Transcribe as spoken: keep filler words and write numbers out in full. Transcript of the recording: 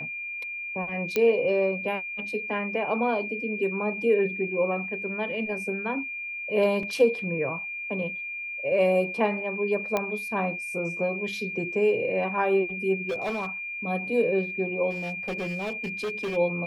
Bence e, gerçekten de, ama dediğim gibi maddi özgürlüğü olan kadınlar en azından e, çekmiyor. Hani e, kendine bu yapılan bu saygısızlığı, bu şiddete e, hayır diyebiliyor, ama maddi özgürlüğü olmayan kadınlar gidecek yeri olmadı.